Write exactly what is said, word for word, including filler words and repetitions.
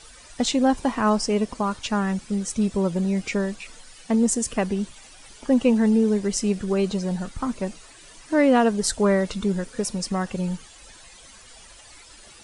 As she left the house eight o'clock chimed from the steeple of a near church, and Missus Kebby, clinking her newly received wages in her pocket, hurried out of the square to do her Christmas marketing.